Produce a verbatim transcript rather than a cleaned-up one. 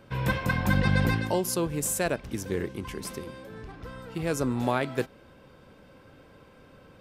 Also, his setup is very interesting. He has a mic that